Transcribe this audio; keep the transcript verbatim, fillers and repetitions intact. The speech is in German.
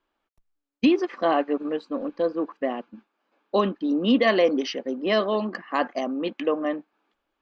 Diese Frage müsse untersucht werden, und die niederländische Regierung hat Ermittlungen